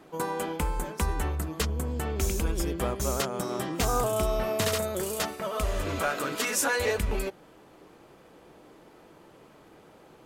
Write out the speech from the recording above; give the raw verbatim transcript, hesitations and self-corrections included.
Merci papa. Par contre qui ça y est pour moi.